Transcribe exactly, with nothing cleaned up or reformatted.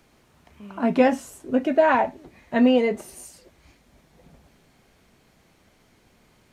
I guess, look at that. I mean, it's